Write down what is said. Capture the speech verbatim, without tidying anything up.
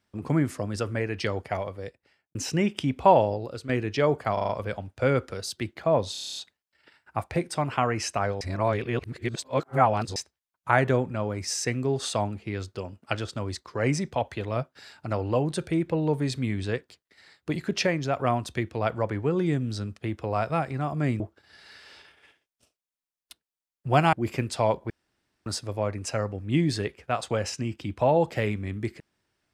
I'm coming from is I've made a joke out of it. And Sneaky Paul has made a joke out of it on purpose because I've picked on Harry Styles. I don't know a single song he has done. I just know he's crazy popular. I know loads of people love his music. But you could change that round to people like Robbie Williams and people like that. You know what I mean? When I we can talk with of avoiding terrible music, that's where Sneaky Paul came in because